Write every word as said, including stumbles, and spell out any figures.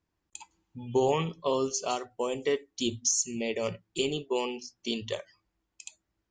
Bone awls are pointed tips made on any bone splinter.